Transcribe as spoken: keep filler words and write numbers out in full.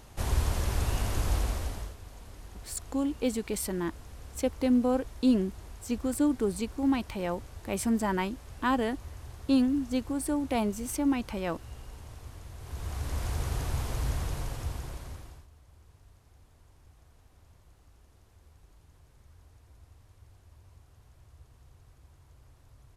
school एजुकेशना September इं जिगुजौ द'जिगु मायथाइयाव गायसनजानाय आरो इं जिगुजौ दाइनजिसे मायथाइयाव